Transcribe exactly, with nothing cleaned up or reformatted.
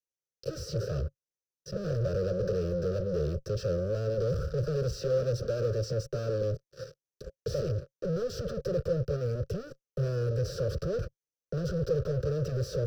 Che si fa? Se vuoi fare l'upgrade, l'update, cioè mando la versione, spero che si installi. Sì, non su tutte le componenti eh, del software, non su tutte le componenti del software.